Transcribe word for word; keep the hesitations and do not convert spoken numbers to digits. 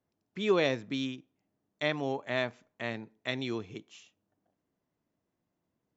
P O S B, M O F and N U H.